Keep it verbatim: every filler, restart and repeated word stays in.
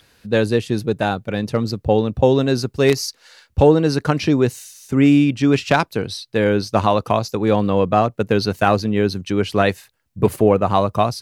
there's issues with that. But in terms of Poland, Poland is a place, Poland is a country with three Jewish chapters. There's the Holocaust that we all know about, but there's a thousand years of Jewish life before the Holocaust.